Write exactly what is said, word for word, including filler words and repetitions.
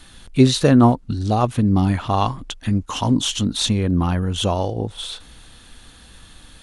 Is there not love in my heart and constancy in my resolves?